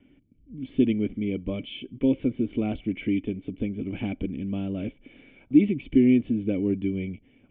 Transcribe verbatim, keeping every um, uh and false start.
sitting with me a bunch, both since this last retreat and some things that have happened in my life. These experiences that we're doing